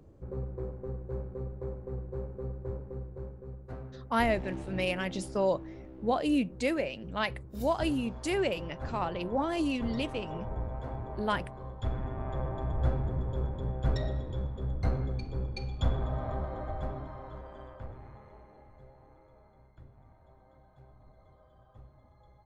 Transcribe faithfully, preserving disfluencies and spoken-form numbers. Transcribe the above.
eye-opened for me, and I just thought, what are you doing? Like, what are you doing, Carly? Why are you living like